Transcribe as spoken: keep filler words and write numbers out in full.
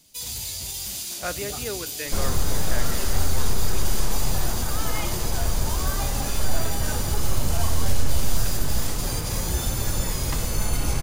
Uh, the idea with Dengar attacking